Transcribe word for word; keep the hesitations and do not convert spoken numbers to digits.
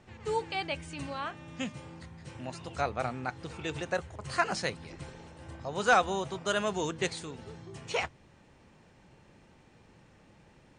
তোকে দেখছি মোয়া মস্ত কালবারান নাকটো ফুলে ফুলে তার কথা না চাই গিয়া হব যাব তোর দরে মই বহুত দেখছু